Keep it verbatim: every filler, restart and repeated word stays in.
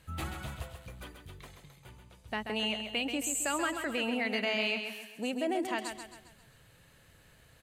Bethany, thank you so much for being here today. We've been in touch